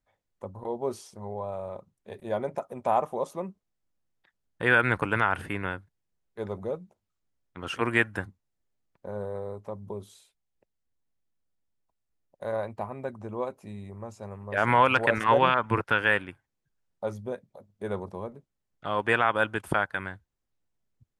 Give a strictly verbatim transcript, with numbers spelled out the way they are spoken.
طب هو بص هو يعني انت انت عارفه اصلا؟ ايوه يا ابني، كلنا عارفينه يا ابني. ايه ده بجد؟ مشهور جدا. آه طب بص، آه انت عندك دلوقتي مثلا يا عم مثلا اقول لك هو ان اسباني؟ هو برتغالي. اسباني؟ ايه ده برتغالي؟ او بيلعب قلب دفاع كمان.